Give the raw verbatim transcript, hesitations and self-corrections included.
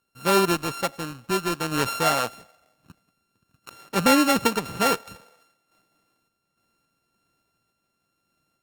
voted as something bigger than yourself. Or maybe they think of hope.